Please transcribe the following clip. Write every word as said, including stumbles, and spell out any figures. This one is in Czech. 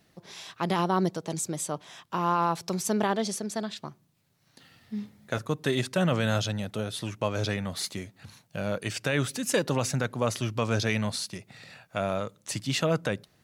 A dává mi to ten smysl. A v tom jsem ráda, že jsem se našla. Katko, ty i v té novinářině, to je služba veřejnosti. I v té justici je to vlastně taková služba veřejnosti. Cítíš ale teď,